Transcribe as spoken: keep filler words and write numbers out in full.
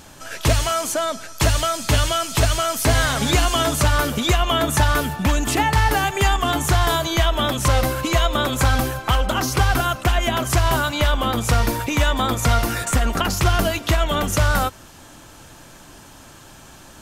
Kamansan, kaman, kaman, kamansan. Yamansan, yamansan. Bunçalar hem yamansan, yamansan, yamansan. Aldaşlara dayarsan, yamansan, yamansan. Sen kaşları kamansan.